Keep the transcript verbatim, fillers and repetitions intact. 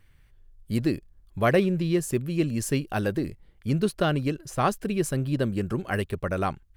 இது வட இந்திய செவ்வியல் இசை அல்லது இந்துஸ்தானியில் சாஸ்திரிய சங்கீதம் என்றும் அழைக்கப்படலாம்.